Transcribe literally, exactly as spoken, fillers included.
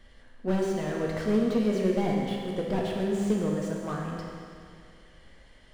Wessner would cling to his revenge with the Dutchman's singleness of mind.